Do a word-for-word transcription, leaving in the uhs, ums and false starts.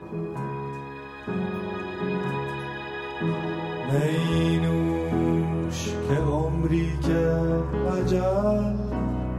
می نوش که عمری که اجل